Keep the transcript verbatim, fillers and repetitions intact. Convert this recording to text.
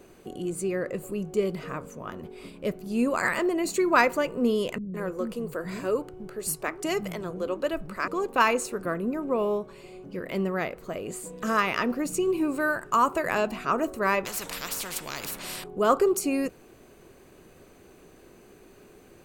easier if we did have one. If you are a ministry wife like me and are looking for hope, perspective, and a little bit of practical advice regarding your role, you're in the right place. Hi, I'm Christine Hoover, author of How to Thrive as a Pastor's Wife. Welcome to